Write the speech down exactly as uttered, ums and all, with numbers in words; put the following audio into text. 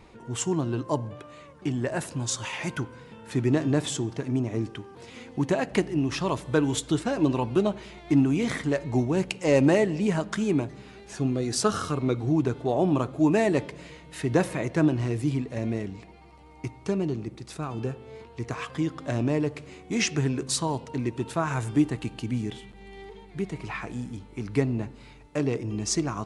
وصولا للأب اللي أفنى صحته في بناء نفسه وتأمين عيلته، وتأكد إنه شرف بل واصطفاء من ربنا إنه يخلق جواك آمال ليها قيمة، ثم يسخر مجهودك وعمرك ومالك في دفع تمن هذه الآمال. التمن اللي بتدفعه ده لتحقيق آمالك يشبه الأقساط اللي بتدفعها في بيتك الكبير، بيتك الحقيقي الجنة. ألا إن سلعة